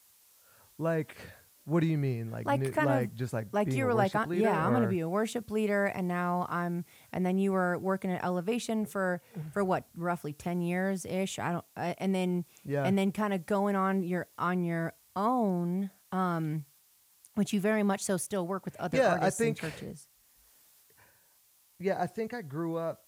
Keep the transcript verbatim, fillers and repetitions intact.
Like, what do you mean? Like, like, new, kind like of, just like, like being you were a like, uh, leader, yeah, or? I'm going to be a worship leader. And now I'm, and then you were working at Elevation for, for what, roughly ten years ish. I don't, uh, and then, yeah. and then kind of going on your, on your own, um, which you very much so still work with other yeah, artists I think, and churches. Yeah. I think I grew up